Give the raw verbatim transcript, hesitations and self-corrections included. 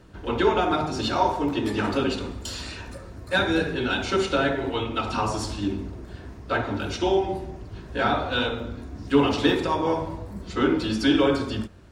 Und Yoda machte sich auf und ging in die andere Richtung. Er will in ein Schiff steigen und nach Tarsis fliehen. Dann kommt ein Sturm. Ja, äh, Yoda schläft aber. Schön, die Seeleute, die